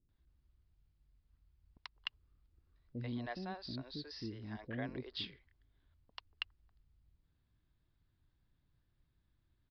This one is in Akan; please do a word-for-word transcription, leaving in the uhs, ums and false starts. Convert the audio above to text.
Anyinasan nson nso si hankra no ekyir.